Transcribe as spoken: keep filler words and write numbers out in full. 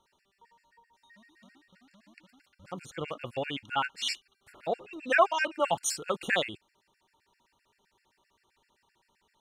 I'm just going to avoid that. Oh, no, I'm not. Okay.